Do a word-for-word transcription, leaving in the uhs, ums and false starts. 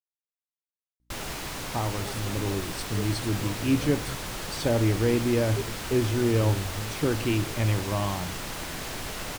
powers in the Middle East. And these would be Egypt, Saudi Arabia, Israel, Turkey, and Iran.